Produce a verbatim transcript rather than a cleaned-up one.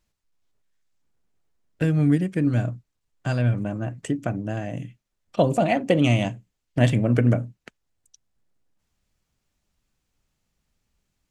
เออมันไม่ได้เป็นแบบอะไรแบบนั้นอะที่ปั่นได้ของฝั่งแอมเป็นไงอะหมายถึงมันเป็นแบบ